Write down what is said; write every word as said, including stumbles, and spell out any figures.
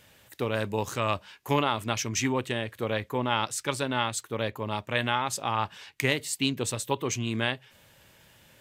ktoré Boh koná v našom živote, ktoré koná skrze nás, ktoré koná pre nás. A keď s týmto sa stotožníme,